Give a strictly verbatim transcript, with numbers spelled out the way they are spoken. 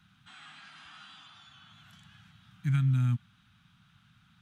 إذن